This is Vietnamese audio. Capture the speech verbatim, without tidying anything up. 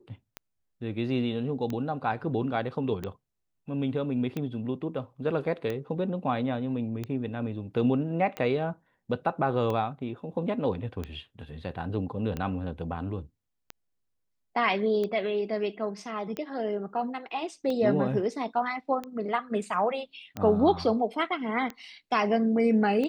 Rồi cái gì gì nói chung có bốn năm cái, cứ bốn cái đấy không đổi được. Mà mình theo mình mấy khi mình dùng Bluetooth đâu, rất là ghét cái, không biết nước ngoài nhờ nhưng mình mấy khi Việt Nam mình dùng, tớ muốn nhét cái uh, bật tắt ba G vào thì không không nhét nổi, nên thôi để giải tán, dùng có nửa năm rồi tớ bán luôn. tại vì tại vì tại vì cậu xài từ cái thời mà con năm S, bây giờ Đúng mà rồi. thử xài con iPhone mười lăm mười sáu đi, cậu vuốt À, xuống một phát á hả, cả gần mười mấy